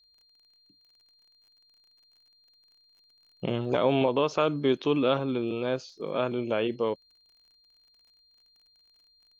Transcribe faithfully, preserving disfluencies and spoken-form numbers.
مم. لا، الموضوع ساعات بيطول أهل الناس وأهل اللعيبة.